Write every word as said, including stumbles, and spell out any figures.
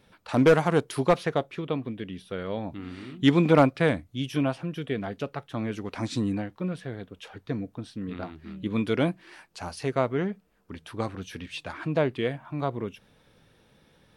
담배를 하루에 두 갑, 세 갑 피우던 분들이 있어요. 음. 이분들한테 이 주나 삼 주 뒤에 날짜 딱 정해주고 당신 이날 끊으세요 해도 절대 못 끊습니다. 음. 이분들은 자, 세 갑을 우리 두 갑으로 줄입시다. 한 달 뒤에 한 갑으로 줄